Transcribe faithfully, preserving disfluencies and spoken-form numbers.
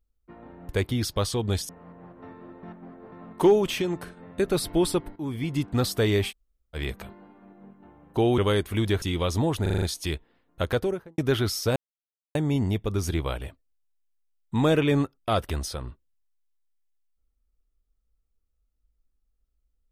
Такие способности. Коучинг – это способ увидеть настоящего человека. Коуч открывает в людях те возможности, о которых они даже сами не подозревали. Мерлин Аткинсон.